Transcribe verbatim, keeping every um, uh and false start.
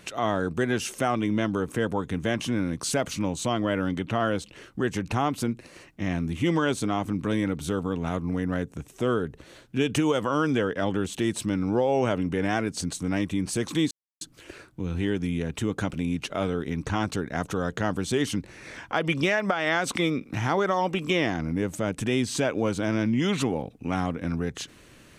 our British founding member of Fairport Convention and exceptional songwriter and guitarist Richard Thompson, and the humorous and often brilliant observer Loudon Wainwright the third. The two have earned their elder statesman role, having been at it since the nineteen sixties. We'll hear the uh, two accompany each other in concert after our conversation. I began by asking how it all began and if uh, today's set was an unusual Loud and Rich